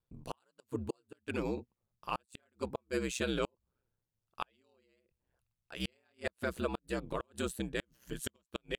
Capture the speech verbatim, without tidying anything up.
భారత ఫుట్బాల్ జట్టును ఆసియాడ్కు పంపే విషయంలో ఐఓఏ, ఏఐఎఫ్ఎఫ్ల మధ్య గొడవ చూస్తుంటే విసుగొస్తుంది.